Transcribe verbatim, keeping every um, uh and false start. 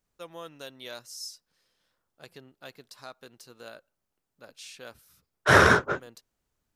someone, then yes, I can I can tap into that that chef mentality.